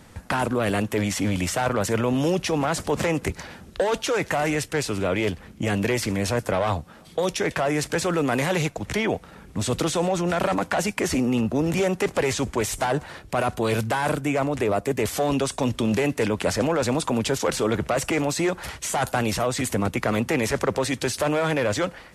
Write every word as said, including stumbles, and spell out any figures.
sacarlo adelante, visibilizarlo, hacerlo mucho más potente. ocho de cada diez pesos, Gabriel y Andrés y mesa de trabajo, ocho de cada diez pesos los maneja el Ejecutivo. Nosotros somos una rama casi que sin ningún diente presupuestal para poder dar, digamos, debates de fondos contundentes. Lo que hacemos lo hacemos con mucho esfuerzo. Lo que pasa es que hemos sido satanizados sistemáticamente. En ese propósito, esta nueva generación